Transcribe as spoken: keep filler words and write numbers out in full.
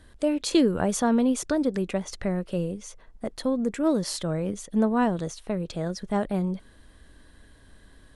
There, too, I saw many splendidly dressed perroquets that told the drollest stories and the wildest fairy tales without end.